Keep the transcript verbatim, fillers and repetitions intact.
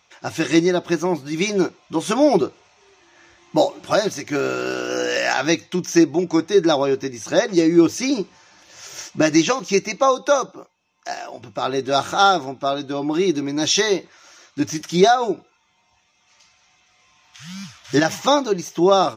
à faire régner la présence divine dans ce monde. Bon, le problème, c'est que, avec tous ces bons côtés de la royauté d'Israël, il y a eu aussi, bah, des gens qui étaient pas au top. Euh, on peut parler de Achav, on peut parler de Omri, de Ménaché, de Tzidkiyahu. La fin de l'histoire